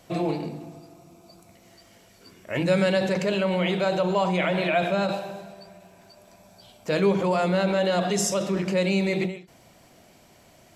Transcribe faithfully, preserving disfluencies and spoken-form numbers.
عندما نتكلم عباد الله عن العفاف تلوح أمامنا قصة الكريم بن